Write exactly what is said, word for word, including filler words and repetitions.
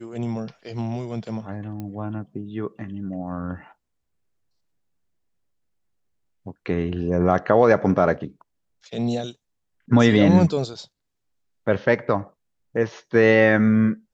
you anymore. Es muy buen tema. I don't wanna be you anymore. Ok, la acabo de apuntar aquí. Genial. Muy bien. Entonces. Perfecto. Este,